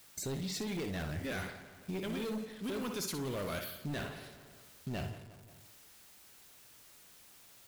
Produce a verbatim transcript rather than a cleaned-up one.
So you so you're getting down there. Yeah. You, and we don't we don't want this to rule our life. No. No.